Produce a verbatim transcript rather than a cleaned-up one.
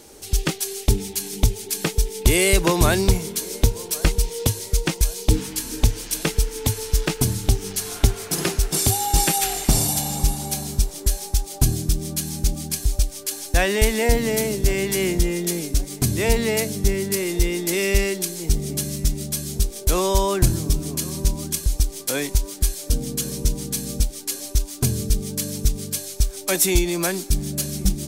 Yebo mani la le le le le le le le le le le le le no no no hey Martini man